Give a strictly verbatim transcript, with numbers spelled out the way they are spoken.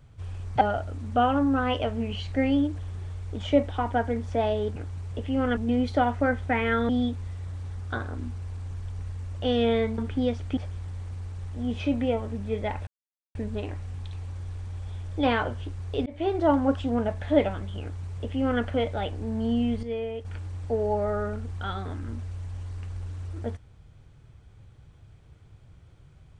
Uh, bottom right of your screen, it should pop up and say if you want a new software found, um, and P S P, you should be able to do that from there. Now, if you, it depends on what you want to put on here. If you want to put like music or um, let's